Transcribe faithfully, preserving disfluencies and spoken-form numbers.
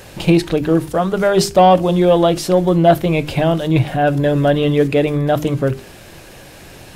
case clicker from the very start when you're like silver nothing account and you have no money and you're getting nothing for